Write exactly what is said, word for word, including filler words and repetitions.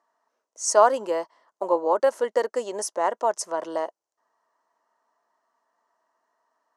சாரிங்க, உங்க வாட்டர் ஃபில்டருக்கு இன்னும் ஸ்பேர் பார்ட்ஸ் வரல.